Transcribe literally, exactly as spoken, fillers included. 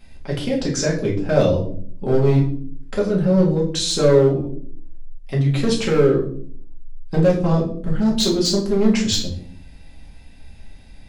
I can't exactly tell, only Cousin Helen looked so. And you kissed her, and I thought perhaps it was something interesting.